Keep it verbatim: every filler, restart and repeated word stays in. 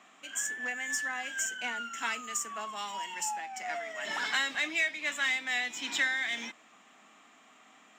It's women's rights and kindness above all and respect to everyone. Um, I'm here because I am a teacher. I'm